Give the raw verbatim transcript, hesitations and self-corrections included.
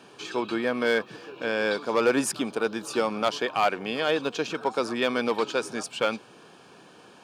Hołdujemy kawaleryjskim tradycjom naszej armii, a jednocześnie pokazujemy nowoczesny sprzęt.